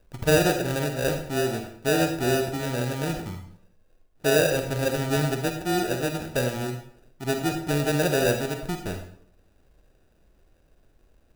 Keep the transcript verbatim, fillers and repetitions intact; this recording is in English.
Prepare that the enemy has created greater fear to the imagination, so that after having gained the victory as it is family, it has just gained another as it is precept.